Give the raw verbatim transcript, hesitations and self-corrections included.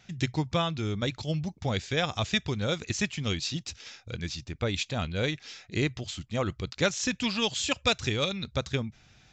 des copains de my chromebook point f r a fait peau neuve et c'est une réussite. Euh, n'hésitez pas à y jeter un œil. Et pour soutenir le podcast, c'est toujours sur Patreon, Patreon.